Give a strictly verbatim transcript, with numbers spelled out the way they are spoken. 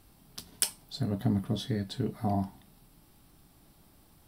So we'll come across here to our